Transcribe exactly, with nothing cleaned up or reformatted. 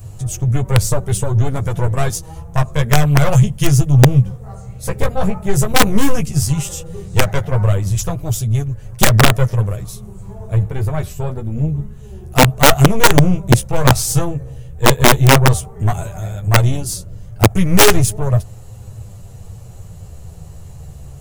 que descobriu pressão, o pessoal de olho na Petrobras, para pegar a maior riqueza do mundo. Isso aqui é a maior riqueza, a maior mina que existe, é a Petrobras. Estão conseguindo quebrar a Petrobras, a empresa mais sólida do mundo, a, a, a número um em exploração é, é, em águas ma, marinhas, a primeira exploração.